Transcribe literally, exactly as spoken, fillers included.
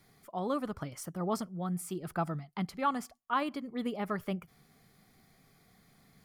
all over the place, that there wasn't one seat of government. And to be honest, I didn't really ever think